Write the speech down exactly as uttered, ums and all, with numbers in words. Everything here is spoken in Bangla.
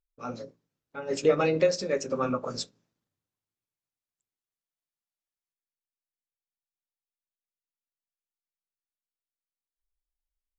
ভালো যাবে, কারণ অ্যাকচুয়ালি আমার ইন্টারেস্টেড আছে তোমার ল কলেজ।